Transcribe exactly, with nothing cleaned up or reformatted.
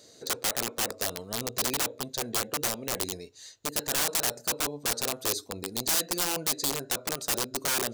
పాటలు పాడతాను, నన్ను తిరిగి రప్పించండి అంటూ దామిని అడిగింది. ఇక తర్వాత రతిక బాబు ప్రచారం చేసుకుంది. నిజాయితీగా ఉండి చేసిన తప్పులను సరిదిద్దుకోవాలని